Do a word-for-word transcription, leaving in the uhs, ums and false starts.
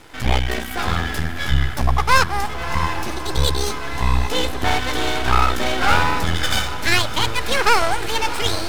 I pecked a few holes in a tree.